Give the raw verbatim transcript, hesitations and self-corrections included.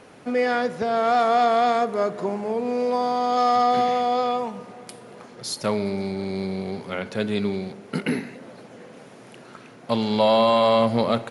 أثابكم الله. استووا اعتدلوا. الله أكبر.